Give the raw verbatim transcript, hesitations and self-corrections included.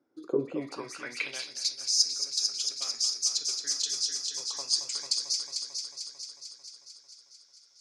Computers can connect a single attached device to the router or concentrator.